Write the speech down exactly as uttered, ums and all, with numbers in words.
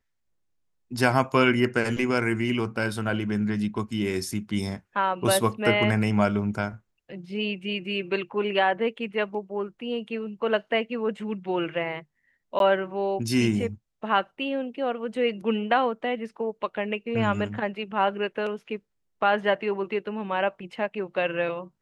जहां पर ये पहली बार रिवील होता है सोनाली बेंद्रे जी को कि ये एसीपी हैं। हाँ उस बस वक्त तक मैं, उन्हें नहीं मालूम था। जी जी जी बिल्कुल याद है कि जब वो बोलती हैं कि उनको लगता है कि वो झूठ बोल रहे हैं, और वो पीछे जी। भागती है उनके, और वो जो एक गुंडा होता है जिसको वो पकड़ने के लिए हम्म आमिर हम्म। खान जी भाग रहे थे, और उसके पास जाती है, वो बोलती है तुम हमारा पीछा क्यों कर रहे हो।